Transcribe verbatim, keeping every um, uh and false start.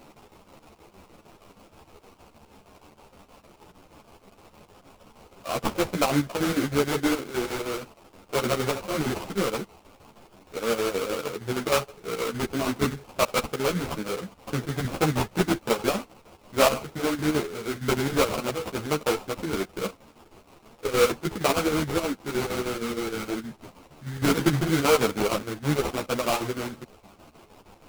Açıkçası ben bu konunun üzerine bir e, organizasyon geliştiriyorum. E, burada e, bütün antropolojik kitaplaştırmayı düşünüyorum. Çünkü bu çok ciddi bir problem ve artık bu bir belirli bir aşamada çözüme çalışması gerekiyor. E, çünkü bana göre güzel e, yönetim bir ürünler var diyor. Yani bir başına kadar aldığım